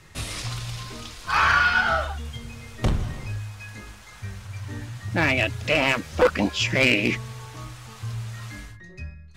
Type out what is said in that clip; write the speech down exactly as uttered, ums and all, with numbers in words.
Not a damn fucking tree.